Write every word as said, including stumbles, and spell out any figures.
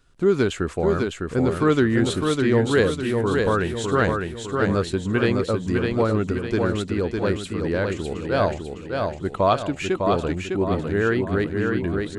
Through this reform, Through this reform and the further use of steel ribs for imparting strength, and thus admitting of the employment of thinner steel plates for the actual shell, the cost of shipbuilding will be very greatly reduced.